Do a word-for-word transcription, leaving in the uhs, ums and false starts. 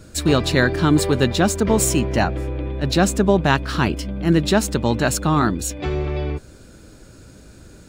This wheelchair comes with adjustable seat depth, adjustable back height, and adjustable desk arms.